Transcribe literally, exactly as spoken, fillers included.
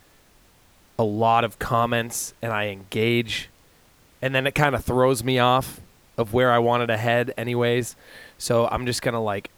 a lot of comments and I engage, and then it kind of throws me off of where I wanted to head anyways. So I'm just going to like